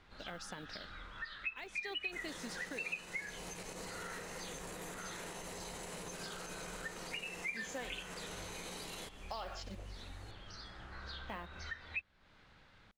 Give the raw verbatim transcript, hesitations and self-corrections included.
our center. I still think this is true. Isso aí. Ótimo. Tá.